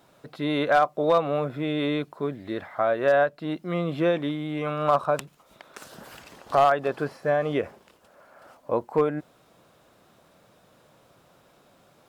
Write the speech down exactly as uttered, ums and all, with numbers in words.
أقوم في كل الحياة من جلي وخفي. قاعدة الثانية: وكل